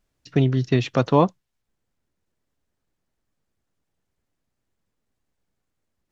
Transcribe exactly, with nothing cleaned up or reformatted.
disponibilité. Je sais pas toi.